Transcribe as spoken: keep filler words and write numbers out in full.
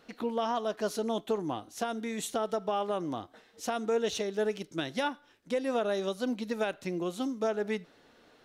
Kullah halakasına oturma. Sen bir üstada bağlanma. Sen böyle şeylere gitme. Ya geliver ayvazım, gidiver tingozum. Böyle bir